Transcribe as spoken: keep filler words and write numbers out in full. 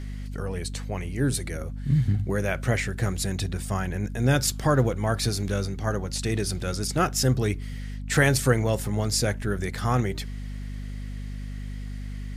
early as twenty years ago, mm-hmm. where that pressure comes in to define. And, and that's part of what Marxism does and part of what statism does. It's not simply transferring wealth from one sector of the economy to